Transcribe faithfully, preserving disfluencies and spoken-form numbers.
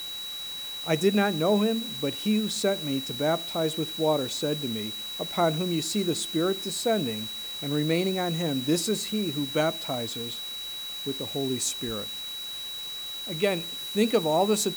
I did not know him, but he who sent me to baptize with water said to me, upon whom you see the Spirit descending and remaining on him, this is he who baptizes with the Holy Spirit. Again, think of all this